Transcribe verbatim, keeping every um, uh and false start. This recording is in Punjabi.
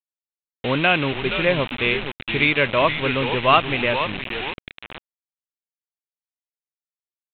ਉਹਨਾਂ ਨੂੰ ਪਿਛਲੇ ਹਫ਼ਤੇ ਸ਼੍ਰੀ ਰਡੌਕ ਵੱਲੋਂ ਜਵਾਬ ਮਿਲਿਆ ਸੀ।